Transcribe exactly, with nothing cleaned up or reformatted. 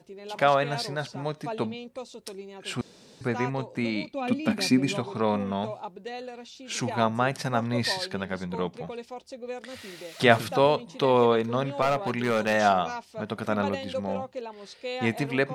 Φυσικά ο ένας είναι, ας πούμε, ότι το σου παιδί μου ότι το ταξίδι στον χρόνο σου γαμάει τις αναμνήσεις κατά κάποιον τρόπο. Και αυτό το ενώνει πάρα πολύ ωραία με τον καταναλωτισμό. Γιατί βλέπουμε